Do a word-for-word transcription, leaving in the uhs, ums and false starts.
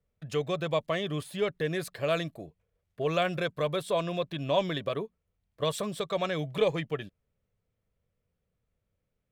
ଯୋଗ ଦେବା ପାଇଁ ରୁଷୀୟ ଟେନିସ୍ ଖେଳାଳିଙ୍କୁ ପୋଲାଣ୍ଡରେ ପ୍ରବେଶ ଅନୁମତି ନ ମିଳିବାରୁ ପ୍ରଶଂସକମାନେ ଉଗ୍ର ହୋଇପଡ଼ିଲେ।